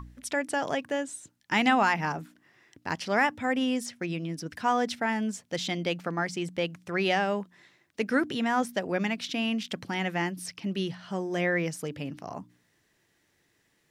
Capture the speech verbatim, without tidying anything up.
it starts out like this? I know I have. Bachelorette parties, reunions with college friends, the shindig for Marcy's big three oh. The group emails that women exchange to plan events can be hilariously painful.